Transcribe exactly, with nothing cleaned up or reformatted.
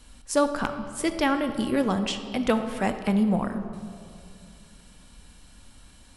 So come, sit down and eat your lunch, and don't fret any more.